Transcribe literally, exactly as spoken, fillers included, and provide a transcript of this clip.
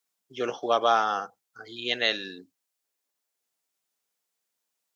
Yo lo jugaba ahí en el...